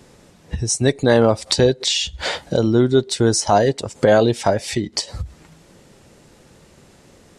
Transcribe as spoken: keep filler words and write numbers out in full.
His nickname of Titch alluded to his height of barely five feet.